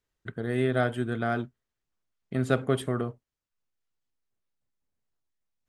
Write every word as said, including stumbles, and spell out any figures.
करे ये राजू दलाल, इन सबको छोड़ो।